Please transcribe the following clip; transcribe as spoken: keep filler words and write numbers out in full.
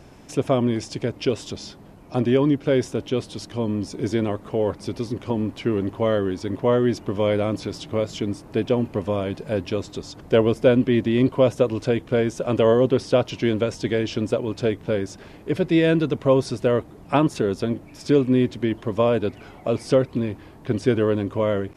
The family is to get justice. And the only place that justice comes is in our courts. It doesn't come through inquiries. Inquiries provide answers to questions. They don't provide uh, justice. There will then be the inquest that will take place, and there are other statutory investigations that will take place. If at the end of the process there are answers and still need to be provided, I'll certainly consider an inquiry.